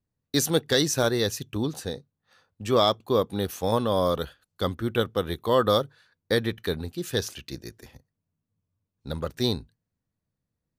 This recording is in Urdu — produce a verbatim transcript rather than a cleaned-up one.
اس میں کئی سارے ایسے ٹولز ہیں جو آپ کو اپنے فون اور کمپیوٹر پر ریکارڈ اور ایڈٹ کرنے کی فیسلٹی دیتے ہیں۔ نمبر تین،